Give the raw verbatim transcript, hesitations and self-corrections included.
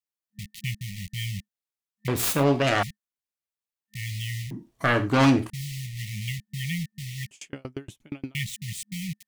is sold out, and you are going forward with a new printing, for which uh, there's been a nice response.